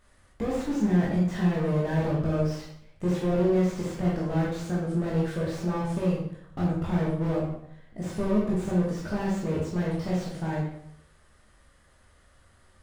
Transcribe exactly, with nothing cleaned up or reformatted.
This was not entirely an idle boast, this readiness to spend a large sum of money for a small thing on the part of Will, as Philip and some of his classmates might have testified.